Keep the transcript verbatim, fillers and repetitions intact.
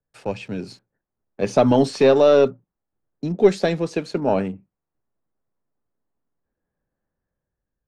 Forte mesmo. Essa mão, se ela encostar em você, você morre.